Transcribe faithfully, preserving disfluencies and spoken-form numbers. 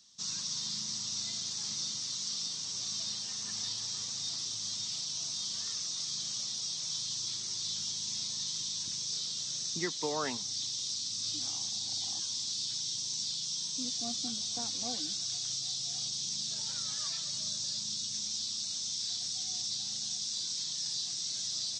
You're boring. Aww. He just wants him to stop mowing.